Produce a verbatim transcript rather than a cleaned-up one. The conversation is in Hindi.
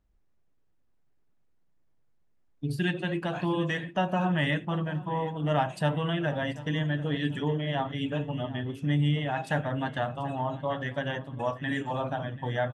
दूसरे तरीका तो देखता था मैं, पर मेरे को उधर अच्छा तो नहीं लगा, इसके लिए मैं तो ये जो मैं अभी इधर हूँ ना, मैं उसमें ही अच्छा करना चाहता हूँ। और तो और देखा जाए तो बॉस ने भी बोला था मेरे को यार,